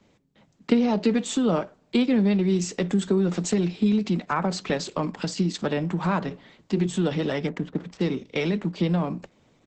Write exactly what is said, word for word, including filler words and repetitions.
Det her, det betyder ikke nødvendigvis, at du skal ud og fortælle hele din arbejdsplads om præcis, hvordan du har det. Det betyder heller ikke, at du skal fortælle alle, du kender om,